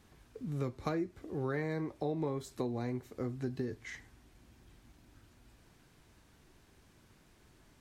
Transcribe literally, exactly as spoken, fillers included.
The pipe ran almost the length of the ditch.